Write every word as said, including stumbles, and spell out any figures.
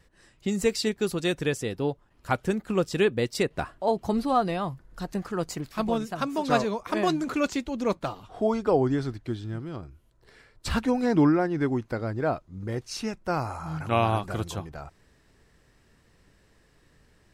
흰색 실크 소재 드레스에도 같은 클러치를 매치했다. 어, 검소하네요. 같은 클러치를 한 번 한 번 가지고 한 번 네. 클러치 또 들었다. 호의가 어디에서 느껴지냐면 착용에 논란이 되고 있다가 아니라 매치했다라고 아, 말한다는 그렇죠. 겁니다.